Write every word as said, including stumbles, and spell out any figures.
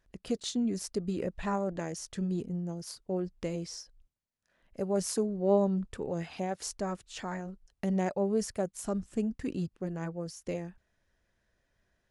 The kitchen used to be a paradise to me in those old days. It was so warm to a half-starved child, and I always got something to eat when I was there.